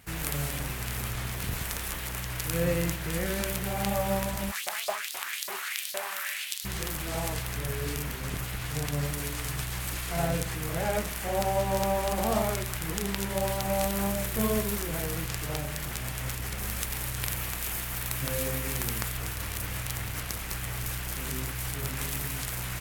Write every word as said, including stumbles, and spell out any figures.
As you have fought through all the race of life,